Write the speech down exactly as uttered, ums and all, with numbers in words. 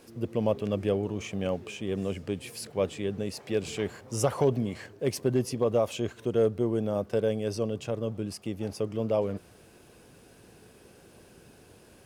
Dyplomatu na Białorusi miał przyjemność być w składzie jednej z pierwszych zachodnich ekspedycji badawczych, które były na terenie zony czarnobylskiej, więc oglądałem